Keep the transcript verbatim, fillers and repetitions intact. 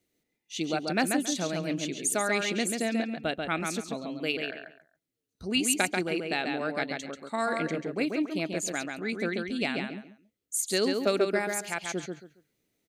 She left a message telling him she was sorry she missed him, but promised to call him later. Police speculate that Moore got into her car and drove away from campus around three thirty p m Still, photographs captured